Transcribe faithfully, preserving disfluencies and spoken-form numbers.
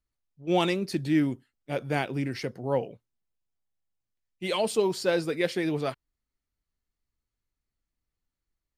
wanting to do uh, that leadership role. He also says that yesterday there was a